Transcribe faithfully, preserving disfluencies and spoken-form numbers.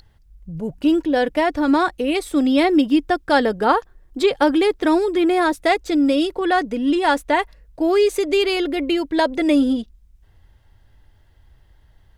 Booking क्लर्कै थमां एह् सुनियै मिगी धक्का लग्गा जे अगले त्र'ऊं दिनें आस्तै चेन्नई कोला दिल्ली आस्तै कोई सिद्धी रेलगड्डी उपलब्ध नेईं ही।